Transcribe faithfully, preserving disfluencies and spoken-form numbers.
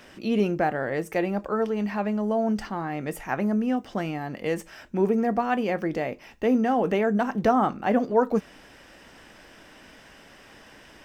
eating better, is getting up early and having alone time, is having a meal plan, is moving their body every day. They know they are not dumb. I don't work with